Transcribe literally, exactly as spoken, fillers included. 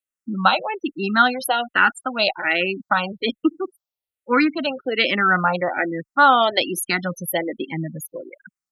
You might want to email yourself. That's the way I find things. Or you could include it in a reminder on your phone that you schedule to send at the end of the school year.